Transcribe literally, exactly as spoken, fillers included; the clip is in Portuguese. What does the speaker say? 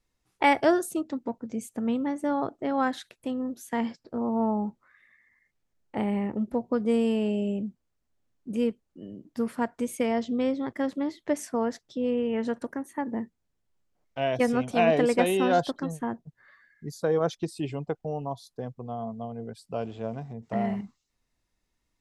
É, eu sinto um pouco disso também, mas eu, eu acho que tem um certo, é, um pouco de, de, do fato de ser as mesmas, aquelas mesmas pessoas que eu já tô cansada. É, Que eu não sim. tinha É, muita isso aí ligação, eu eu já tô acho que cansada. isso aí eu acho que se junta com o nosso tempo na, na universidade já, né? A gente tá, É.